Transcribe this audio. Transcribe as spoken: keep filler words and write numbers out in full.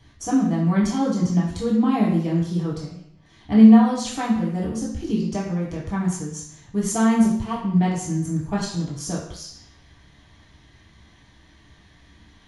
Some of them were intelligent enough to admire the young Quixote, and acknowledged frankly that it was a pity to decorate their premises with signs of patent medicines and questionable soaps.